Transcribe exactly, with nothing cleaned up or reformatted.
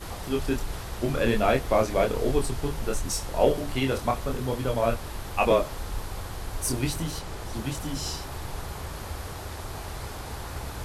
abdriftet, um L A Knight quasi weiter over zu putten. Das ist auch okay, das macht man immer wieder mal. Aber so richtig, so richtig